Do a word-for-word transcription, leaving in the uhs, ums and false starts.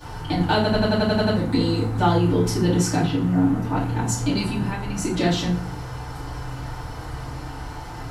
and other would be valuable to the discussion here on the podcast. And if you have any suggestions,